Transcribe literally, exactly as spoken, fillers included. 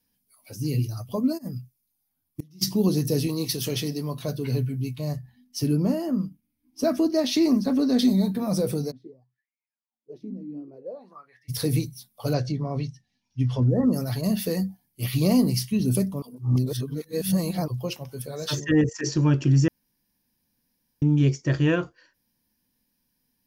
On va se dire, il y a un problème. Le discours aux États-Unis, que ce soit chez les démocrates ou les républicains, c'est le même. C'est la faute de la Chine, c'est la faute de la Chine. Comment c'est la faute de la Chine? La Chine a eu un malheur, ils ont averti très vite, relativement vite, du problème, et on n'a rien fait. Et rien n'excuse le fait qu'on ait fait un Iran reproche qu'on peut faire à la Chine. C'est souvent utilisé l'ennemi extérieur.